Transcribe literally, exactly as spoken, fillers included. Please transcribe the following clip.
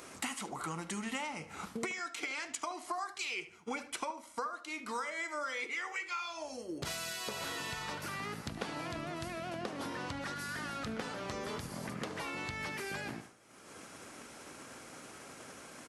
That's what we're gonna do today. Beer can tofurkey with Tofurkey Gravery. Here we go.